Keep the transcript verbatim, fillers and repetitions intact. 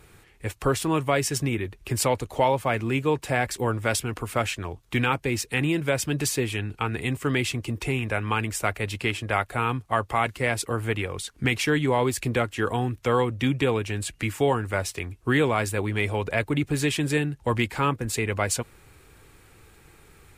If personal advice is needed, consult a qualified legal, tax, or investment professional. Do not base any investment decision on the information contained on mining stock education dot com, our podcasts, or videos. Make sure you always conduct your own thorough due diligence before investing. Realize that we may hold equity positions in or be compensated by some...